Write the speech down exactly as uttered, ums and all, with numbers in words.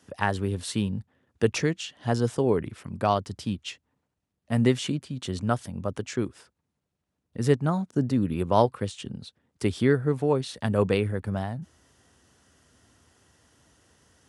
as we have seen, the church has authority from God to teach, and if she teaches nothing but the truth, is it not the duty of all Christians to hear her voice and obey her command?